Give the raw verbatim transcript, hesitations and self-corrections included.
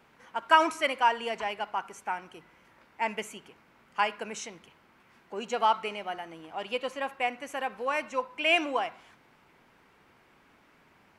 Account से निकाल लिया जाएगा पाकिस्तान के एम्बेसी के, हाई कमीशन के, कोई जवाब देने वाला नहीं है। और ये तो सिर्फ पैंतीस अरब वो है जो क्लेम हुआ है।